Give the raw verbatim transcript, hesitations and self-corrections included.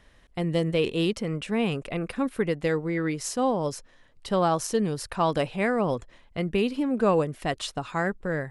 And then they ate and drank, and comforted their weary souls, till Alcinous called a herald, and bade him go and fetch the harper.